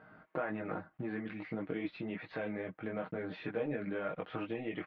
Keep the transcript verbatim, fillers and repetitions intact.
Танина незамедлительно провести неофициальное пленарное заседание для обсуждения реформы.